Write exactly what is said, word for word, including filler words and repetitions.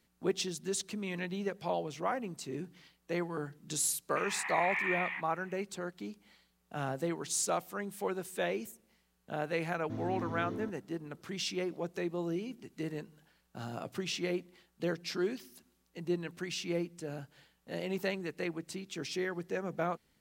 which is this community that Paul was writing to. They were dispersed all throughout modern-day Turkey. Uh, they were suffering for the faith. Uh, they had a world around them that didn't appreciate what they believed. It didn't uh, appreciate their truth. It didn't appreciate uh, anything that they would teach or share with them about